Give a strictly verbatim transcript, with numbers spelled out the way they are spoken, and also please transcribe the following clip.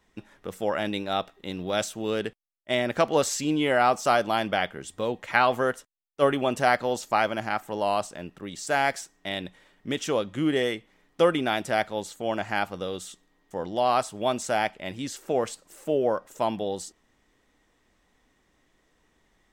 before ending up in Westwood. And a couple of senior outside linebackers, Bo Calvert, thirty-one tackles, five and a half for loss, and three sacks. And Mitchell Agude, thirty-nine tackles, four and a half of those for loss, one sack, and he's forced four fumbles.